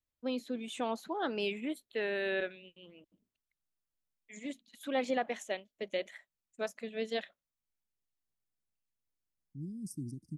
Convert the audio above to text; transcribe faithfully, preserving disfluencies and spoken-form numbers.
trouver une solution en soi, mais juste, euh, juste soulager la personne, peut-être. Tu vois ce que je veux dire? Oui, c'est exactement